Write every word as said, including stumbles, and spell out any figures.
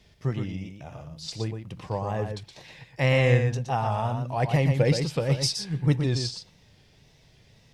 pretty um, sleep deprived, and um, I came face to face with this